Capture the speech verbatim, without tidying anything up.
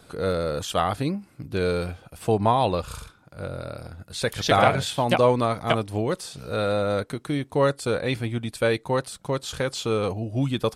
uh, Swaving, de voormalig uh, secretaris, secretaris van ja. Donar aan ja. het woord. Uh, kun, kun je kort, uh, een van jullie twee, kort, kort schetsen hoe, hoe je dat